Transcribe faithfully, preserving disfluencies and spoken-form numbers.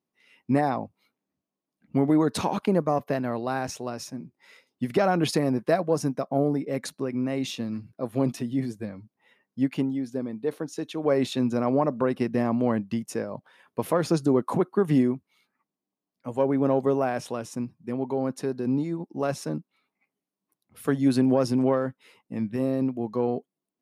Now, when we were talking about that in our last lesson, you've got to understand that that wasn't the only explanation of when to use them. You can use them in different situations, and I want to break it down more in detail. But first, let's do a quick review of what we went over last lesson. Then we'll go into the new lesson for using was and were, and then we'll go